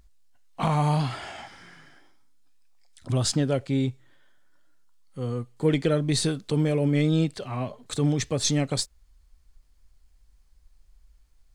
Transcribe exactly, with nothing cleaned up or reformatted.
A vlastně taky kolikrát by se to mělo měnit a k tomu už patří nějaká